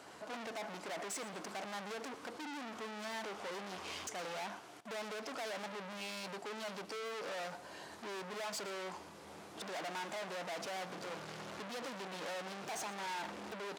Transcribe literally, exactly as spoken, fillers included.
pun tetap digratisin gitu karena dia tuh kepingin punya ruko ini sekali ya, dan dia tuh kayak menghubungi dukunya gitu, uh, dibilang suruh sudah ada mantra dia baca gitu. Dia tuh gini, uh, minta sama ibu